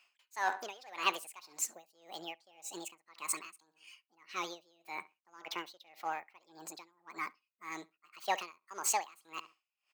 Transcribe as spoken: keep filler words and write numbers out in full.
So, you know, usually when I have these discussions with you and your peers in these kinds of podcasts, I'm asking, you know, how you view the, the longer-term future for credit unions in general and whatnot. Um, I feel kind of almost silly asking that